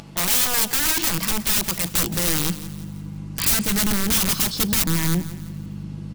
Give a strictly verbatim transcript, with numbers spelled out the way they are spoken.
แต่ว่ายังไงก็ไม่เห็นทำใจปกติเลยใครจะไปรู้ล่ะว่าเขาคิดแบบนั้น